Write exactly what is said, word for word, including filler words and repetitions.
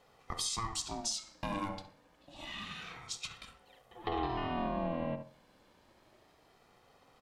of substance and... Let's check it.